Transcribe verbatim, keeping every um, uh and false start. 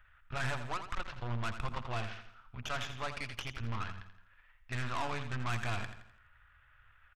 But I have one principle in my public life which I should like you to keep in mind. It has always been my guide.